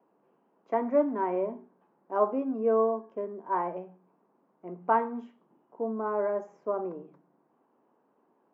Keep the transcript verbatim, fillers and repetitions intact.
Chandran Nair, Alvin Yeo Khirn Hai and Punch Coomaraswamy